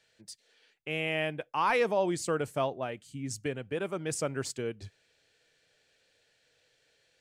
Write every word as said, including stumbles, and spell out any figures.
And I have always sort of felt like he's been a bit of a misunderstood